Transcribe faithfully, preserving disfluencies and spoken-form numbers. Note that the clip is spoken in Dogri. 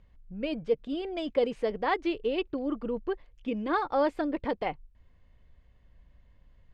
में जकीन नेईं करी सकदा जे एह् टूर ग्रुप किन्ना असंगठत ऐ।